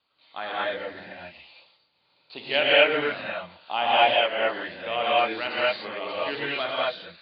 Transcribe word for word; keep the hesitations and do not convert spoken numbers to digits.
I have everything. Together with him, I have everything. God is wrestling with us. Here's my question.